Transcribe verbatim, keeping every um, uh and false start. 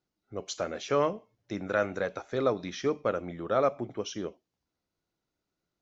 No obstant això, tindran dret a fer l'audició per a millorar la puntuació.